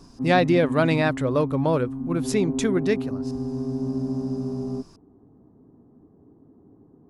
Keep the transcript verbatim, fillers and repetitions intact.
The idea of running after a locomotive would have seemed too ridiculous.